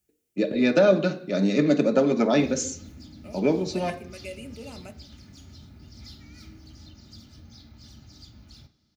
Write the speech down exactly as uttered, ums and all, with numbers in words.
يا يا ده وده، يعني يا اما تبقى دوله زراعيه بس او اه، دوله بقول لك صناعيه. المجالين دول عامة.